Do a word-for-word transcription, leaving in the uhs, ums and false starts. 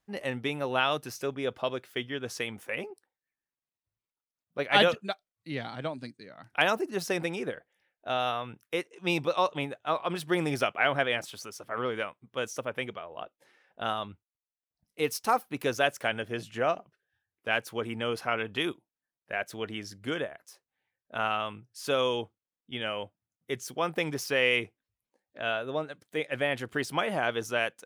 and being allowed to still be a public figure the same thing? Like I don't, I, no, yeah, I don't think they are. I don't think they're the same thing either. Um, it, I mean, but I mean, I'm just bringing things up. I don't have answers to this stuff. I really don't. But it's stuff I think about a lot. Um, it's tough because that's kind of his job. That's what he knows how to do. That's what he's good at. Um, so you know, it's one thing to say. Uh, the one thing advantage a priest might have is that